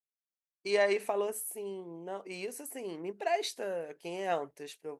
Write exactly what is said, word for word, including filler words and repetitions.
E aí falou assim: "Não", e isso assim: "Me empresta quinhentos pra eu